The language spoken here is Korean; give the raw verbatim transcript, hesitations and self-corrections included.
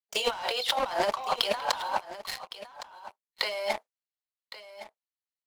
네 말이 좀 맞는 것 같긴 하다. 맞는 것 같긴 하다. 그래. 그래.